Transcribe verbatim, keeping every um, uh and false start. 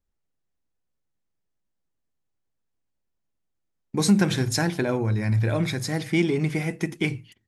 بص، انت مش هتتسهل في الاول، يعني في الاول مش هتسهل فيه، لان في حته ايه،